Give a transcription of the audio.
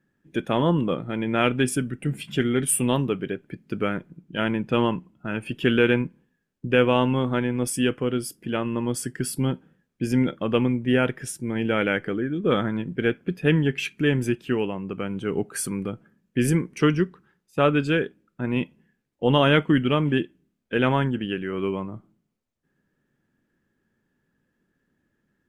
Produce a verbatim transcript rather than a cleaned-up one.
Pitt'ti tamam da hani neredeyse bütün fikirleri sunan da Brad Pitt'ti ben. Yani tamam hani fikirlerin devamı hani nasıl yaparız planlaması kısmı bizim adamın diğer kısmıyla alakalıydı da hani Brad Pitt hem yakışıklı hem zeki olandı bence o kısımda. Bizim çocuk sadece hani ona ayak uyduran bir eleman gibi geliyordu bana.